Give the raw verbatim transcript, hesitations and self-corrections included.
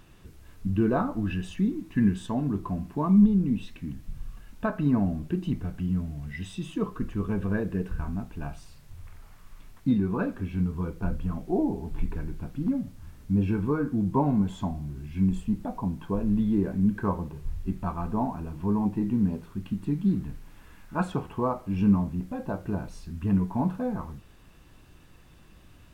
De là où je suis, tu ne sembles qu'un point minuscule. Papillon, petit papillon, je suis sûr que tu rêverais d'être à ma place. Il est vrai que je ne vole pas bien haut, répliqua le papillon, mais je vole où bon me semble. Je ne suis pas comme toi lié à une corde et paradant à la volonté du maître qui te guide. Rassure-toi, je n'envie pas ta place, bien au contraire.